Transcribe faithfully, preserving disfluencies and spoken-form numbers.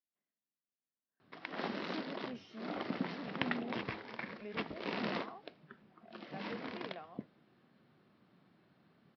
Je réfléchis, je remue, les réponses sont là, la vérité est là.